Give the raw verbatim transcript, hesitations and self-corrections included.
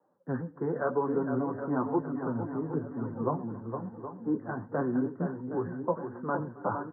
Riquet abandonne l'ancien Robinson Field sur Vans et installe l'équipe au Sportsman Park.